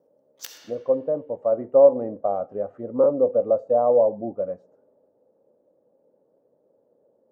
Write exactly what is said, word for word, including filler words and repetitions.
Nel contempo fa ritorno in patria, firmando per la Steaua Bucarest.